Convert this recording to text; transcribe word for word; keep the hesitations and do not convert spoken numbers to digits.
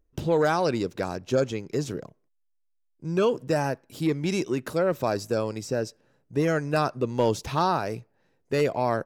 plurality of God judging Israel. Note that he immediately clarifies, though, and he says, they are not the Most High, they are